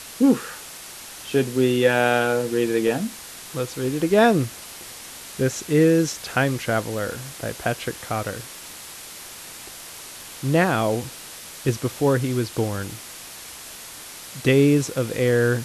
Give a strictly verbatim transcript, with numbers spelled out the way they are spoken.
Whew. Should we uh, read it again? Let's read it again. This is Time Traveler by Patrick Cotter. Now is before he was born. Days of air